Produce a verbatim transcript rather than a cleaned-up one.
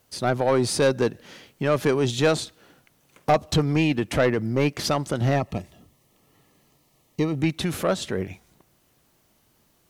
And I've always said that, you know, if it was just up to me to try to make something happen, it would be too frustrating.